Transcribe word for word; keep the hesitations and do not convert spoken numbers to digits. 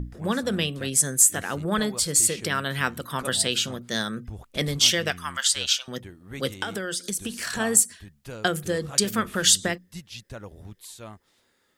one of the main reasons that I wanted to sit down and have the conversation with them and then share that conversation with, with others is because of the different perspectives